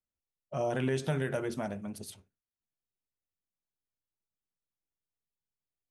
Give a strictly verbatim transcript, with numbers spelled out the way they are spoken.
Relational database management system.